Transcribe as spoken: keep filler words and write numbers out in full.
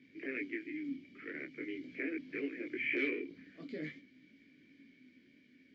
kind of give you crap. I mean, you kind of don't have a show. Okay.